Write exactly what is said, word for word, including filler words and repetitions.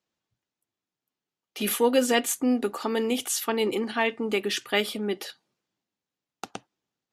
Die Vorgesetzten bekommen nichts von den Inhalten der Gespräche mit.